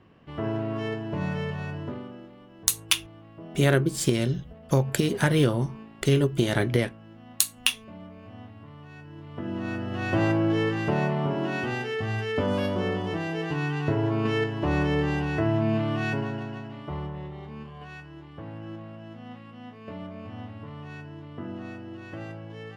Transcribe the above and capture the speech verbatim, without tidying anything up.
Piero abicel pok ki ariyo kelo piero adek.